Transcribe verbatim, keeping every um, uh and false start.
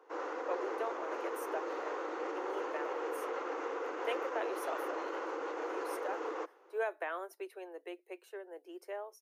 But we don't want to get stuck there. We need balance. Think about yourself for a minute. Are you stuck? Do you have balance between the big picture and the details?